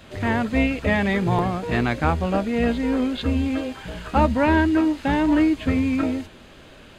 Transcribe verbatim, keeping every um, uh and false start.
Can't be any more. In a couple of years you'll see a brand new family tree.